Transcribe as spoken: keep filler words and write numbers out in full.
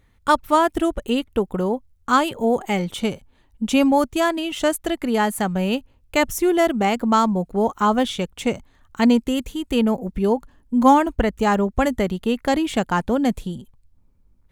અપવાદરૂપ એક ટુકડો આઈ.ઓ.એલ. છે, જે મોતિયાની શસ્ત્રક્રિયા સમયે કેપ્સ્યુલર બેગમાં મૂકવો આવશ્યક છે અને તેથી તેનો ઉપયોગ ગૌણ પ્રત્યારોપણ તરીકે કરી શકાતો નથી.